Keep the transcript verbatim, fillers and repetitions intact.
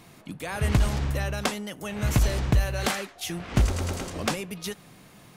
You gotta know that I meant it when I said that I liked you. Or maybe just